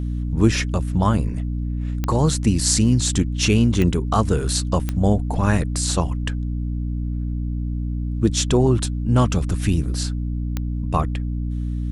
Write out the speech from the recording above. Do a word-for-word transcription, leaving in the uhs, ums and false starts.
wish of mine, cause these scenes to change into others of more quiet sort, which told not of the fields, but